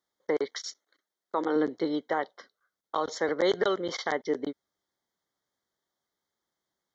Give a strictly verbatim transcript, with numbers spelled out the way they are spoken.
text, com en l'antiguitat, al servei del missatge diví.